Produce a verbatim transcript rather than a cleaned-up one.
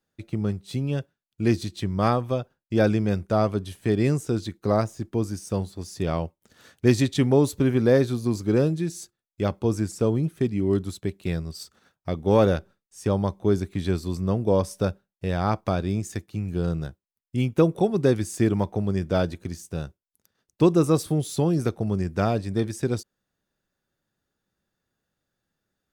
que mantinha, legitimava e alimentava diferenças de classe e posição social. Legitimou os privilégios dos grandes e a posição inferior dos pequenos. Agora, se há uma coisa que Jesus não gosta, é a aparência que engana. E então, como deve ser uma comunidade cristã? Todas as funções da comunidade devem ser